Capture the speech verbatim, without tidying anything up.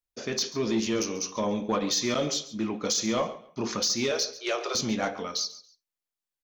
fets prodigiosos com guaricions, bilocació, profecies i altres miracles.